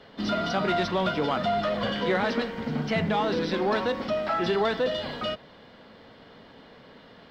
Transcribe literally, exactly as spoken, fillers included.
Somebody just loaned you one. Your husband? ten dollars. Is it worth it? Is it worth it?